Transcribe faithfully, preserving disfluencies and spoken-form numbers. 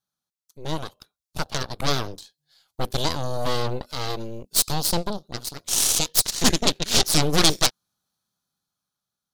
Murloc pop out of the ground with the little um, um, skull symbol. I was like, shit. So I'm running back.